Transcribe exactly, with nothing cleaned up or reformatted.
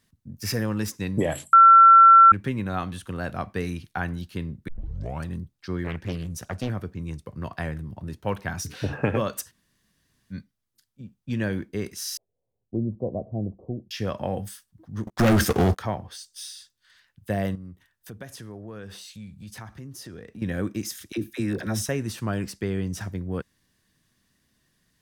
just anyone listening, yeah, an opinion on that, I'm just going to let that be, and you can be wine and draw your own opinions. I do have opinions, but I'm not airing them on this podcast. But you know, it's when you've got that kind of culture of growth at all costs, then for better or worse, you you tap into it. You know, it's it feels, and I say this from my own experience, having worked